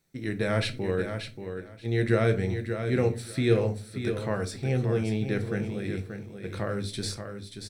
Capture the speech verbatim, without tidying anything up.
your dashboard, your dashboard, and you're driving, you're driving, you don't feel, feel that the car is handling any differently. differently. The car is just, car is just